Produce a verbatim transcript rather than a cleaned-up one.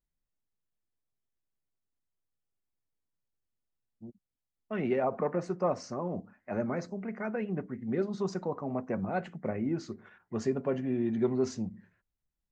Não, e a própria situação, ela é mais complicada ainda, porque mesmo se você colocar um matemático para isso, você ainda pode, digamos assim,